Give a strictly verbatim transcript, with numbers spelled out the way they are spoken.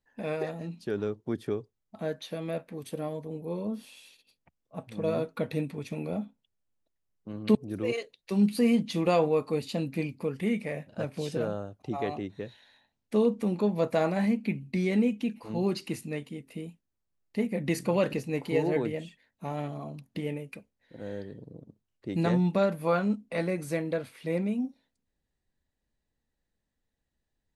अ, चलो पूछो। अच्छा मैं पूछ रहा हूँ तुमको। अब थोड़ा हम्म। कठिन पूछूंगा। हम्म, तुमसे जरूर। तुमसे ही जुड़ा हुआ क्वेश्चन, बिल्कुल ठीक है, मैं पूछ रहा हूँ। अच्छा ठीक है हाँ, ठीक है। तो तुमको बताना है कि डीएनए की हम्म। खोज किसने की थी। ठीक है, डिस्कवर किसने किया था खोज। डीएनए। हाँ, डीएनए का। अरे ठीक है। Number one, Alexander Fleming.